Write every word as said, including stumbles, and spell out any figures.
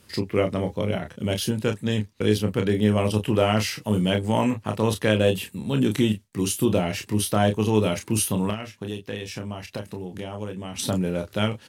struktúrát nem akarják megszüntetni, részben pedig nyilván az a tudás, ami megvan, hát ahhoz kell egy mondjuk így plusz tudás, plusz tájékozódás, plusz tanulás, hogy egy teljesen más technológiával, egy más szemlélettel